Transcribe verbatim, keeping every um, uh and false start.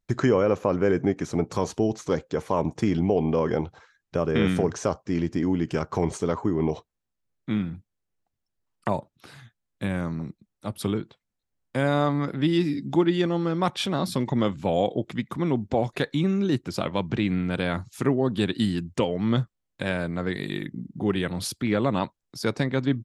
tycker jag i alla fall, väldigt mycket som en transportsträcka fram till måndagen. Där det mm. folk satt i lite olika konstellationer. Mm. Ja, um, absolut. Um, vi går igenom matcherna som kommer vara, och vi kommer nog baka in lite så här, vad brinner det frågor i dem eh, när vi går igenom spelarna. Så jag tänker att vi